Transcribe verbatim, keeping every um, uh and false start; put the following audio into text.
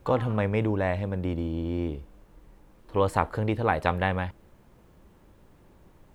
ก็ทำไมไม่ดูแลให้มันดีๆโทรศัพท์เครื่องที่เท่าไหร่จำได้ไหม